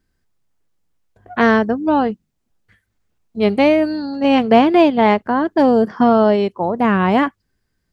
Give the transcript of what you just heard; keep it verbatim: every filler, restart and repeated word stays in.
À đúng rồi, những cái ly hàng đá này là có từ thời cổ đại á.